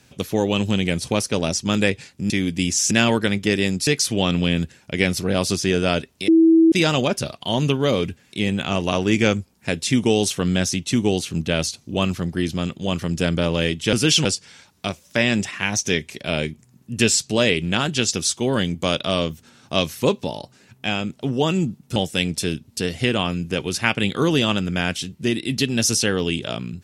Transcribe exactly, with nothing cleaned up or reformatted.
The four one win against Huesca last Monday. To the now we're going to get in six one win against Real Sociedad in the Anoeta on the road in uh, La Liga. Had two goals from Messi, two goals from Dest, one from Griezmann, one from Dembele. Position was a fantastic uh, display, not just of scoring, but of of football. Um, one thing to to hit on that was happening early on in the match, they, it didn't necessarily um,